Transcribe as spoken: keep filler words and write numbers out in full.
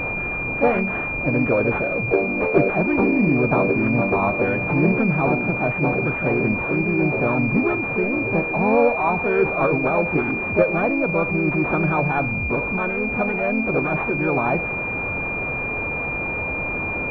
Thanks, and enjoy the show. If everything you knew about being an author came from how the profession is portrayed in T V and film, you would think that all authors are wealthy, that writing a book means you somehow have book money coming in for the rest of your life.